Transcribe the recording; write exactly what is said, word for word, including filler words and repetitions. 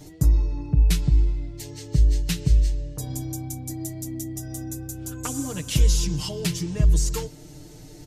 I wanna kiss you, hold you, never scope.